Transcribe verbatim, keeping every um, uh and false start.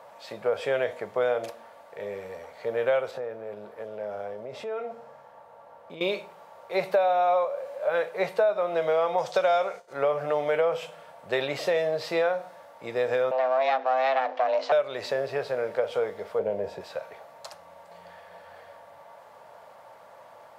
situaciones que puedan eh, generarse en, el, en la emisión. Y esta, esta donde me va a mostrar los números de licencia y desde donde voy a poder actualizar licencias en el caso de que fuera necesario.